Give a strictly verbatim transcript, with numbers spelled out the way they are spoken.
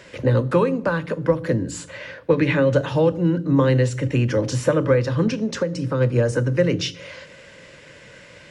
Now, going back, Brockens will be held at Howden Miners Cathedral to celebrate one hundred twenty-five years of the village.